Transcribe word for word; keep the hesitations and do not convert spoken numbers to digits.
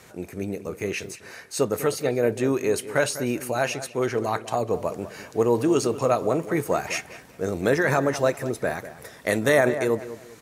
in convenient locations. So the first thing I'm going to do is press the flash exposure lock toggle button. What it'll do is it'll put out one free flash. It'll measure how much light comes back, and then it'll